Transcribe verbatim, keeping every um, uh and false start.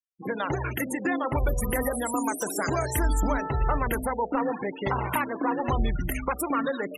It's a damn I went to get your mama. Since when? I'm on the trouble, I won't pick it. I had a problem on me, but to my leg.